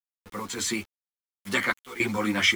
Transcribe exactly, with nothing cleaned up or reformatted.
procesy, vďaka ktorým boli naši